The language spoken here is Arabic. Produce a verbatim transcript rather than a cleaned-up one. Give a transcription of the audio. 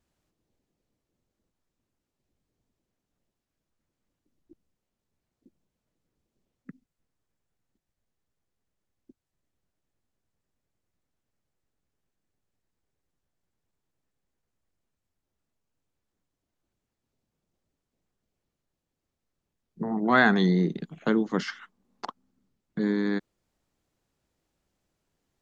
والله يعني حلو فشخ.